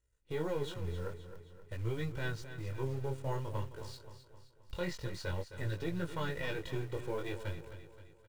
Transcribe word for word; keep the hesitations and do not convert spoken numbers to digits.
He arose from the earth, and moving past the immovable form of Uncas, placed himself in a dignified attitude before the offender.